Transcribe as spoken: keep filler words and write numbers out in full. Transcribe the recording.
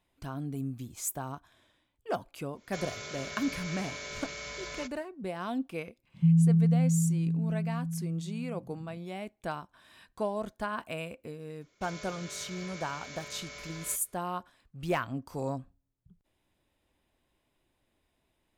tande in vista, l'occhio cadrebbe anche a me. Mi cadrebbe anche se vedessi un ragazzo in giro con maglietta corta e eh, pantaloncino da, da ciclista bianco.